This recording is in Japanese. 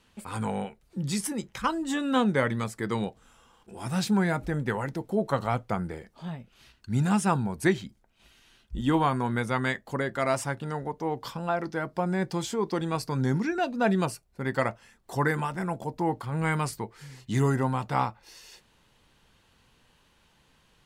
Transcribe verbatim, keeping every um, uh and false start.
あの実に単純なんでありますけども、私もやってみて割と効果があったんで、はい、皆さんもぜひヨガの目覚め、これから先のことを考えるとやっぱね、年を取りますと眠れなくなります。それからこれまでのことを考えますといろいろまた